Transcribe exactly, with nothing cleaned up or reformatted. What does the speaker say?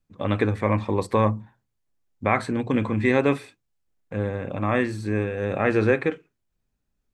انا كده فعلا خلصتها. بعكس ان ممكن يكون في هدف، آه، انا عايز آه، عايز اذاكر،